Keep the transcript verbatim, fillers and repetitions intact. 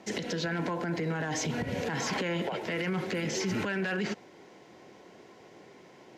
Esto ya no puede continuar así, así que esperemos que sí puedan dar difusión.